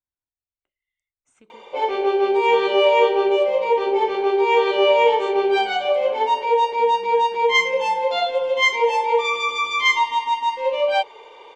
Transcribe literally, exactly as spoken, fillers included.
Siku